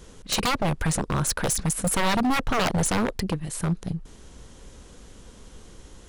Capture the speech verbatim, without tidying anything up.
She gave me a present last Christmas, and so out of my politeness I ought to give her something.